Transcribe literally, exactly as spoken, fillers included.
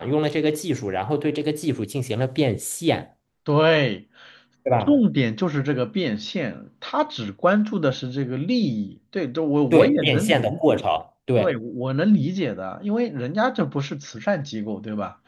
用了这个技术，然后对这个技术进行了变现，对，对吧？重点就是这个变现，他只关注的是这个利益。对，这我我对，也能变现的理解，过程，对，对，我能理解的，因为人家这不是慈善机构，对吧？